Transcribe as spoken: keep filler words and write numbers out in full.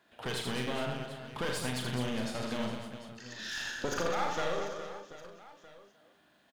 Chris Raybon. Chris, thanks for joining us. How's it going? What's going on, fellas?